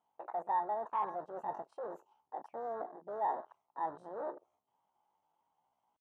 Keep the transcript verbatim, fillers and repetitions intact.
because there are many times the Jews had to choose between being a Jew